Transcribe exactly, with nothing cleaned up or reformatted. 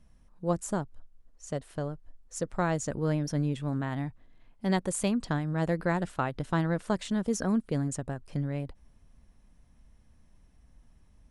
"What's up?" said Philip, surprised at William's unusual manner, and at the same time rather gratified to find a reflection of his own feelings about Kinraid.